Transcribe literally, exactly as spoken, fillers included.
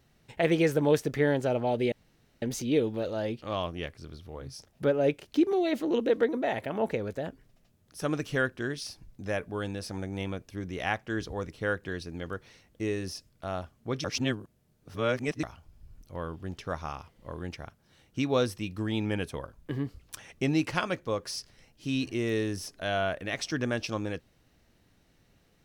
I think he has the most appearance out of all the M C U, but like... Oh, yeah, because of his voice. But like, keep him away for a little bit, bring him back. I'm okay with that. Some of the characters that were in this, I'm going to name it through the actors or the characters, and remember, is... Uh, what you... Or Rintraha, or Rintra. He was the Green Minotaur. Mm-hmm. In the comic books, he is uh, an extra-dimensional Minotaur.